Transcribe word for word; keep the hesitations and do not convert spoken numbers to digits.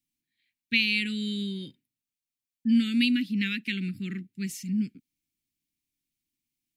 pero no me imaginaba que a lo mejor, pues, en,